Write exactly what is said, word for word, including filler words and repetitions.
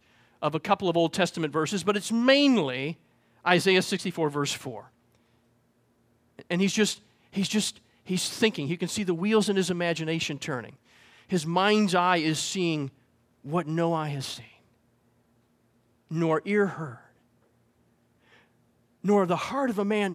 of a couple of Old Testament verses, but it's mainly Isaiah sixty-four, verse four. And he's just, he's just, he's thinking. You can see the wheels in his imagination turning. His mind's eye is seeing what no eye has seen, nor ear heard, nor the heart of a man